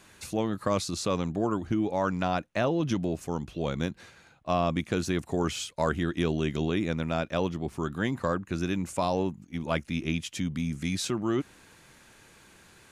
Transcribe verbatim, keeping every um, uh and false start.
flowing across the southern border who are not eligible for employment uh, because they, of course, are here illegally, and they're not eligible for a green card because they didn't follow like the H two B visa route.